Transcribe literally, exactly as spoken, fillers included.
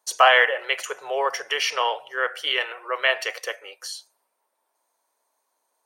inspired and mixed with more traditional European Romantic techniques.